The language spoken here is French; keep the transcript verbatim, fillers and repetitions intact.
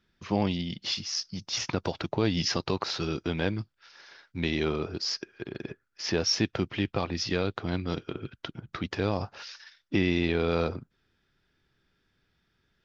Souvent, ils, ils, ils disent n'importe quoi, ils s'intoxent euh, eux-mêmes, mais euh, c'est c'est assez peuplé par les I A quand même, euh, t- Twitter. Et euh,